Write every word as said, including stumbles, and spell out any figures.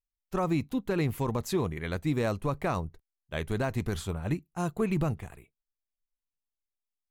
Trovi tutte le informazioni relative al tuo account, dai tuoi dati personali a quelli bancari.